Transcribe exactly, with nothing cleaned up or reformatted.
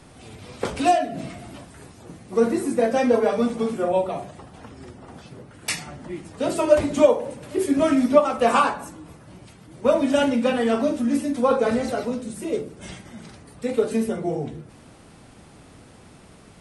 Clearly. Because this is the time that we are going to go to the World Cup. Don't somebody joke. If you know you don't have the heart, when we land in Ghana, you are going to listen to what Ghanaians are going to say. Take your things and go home.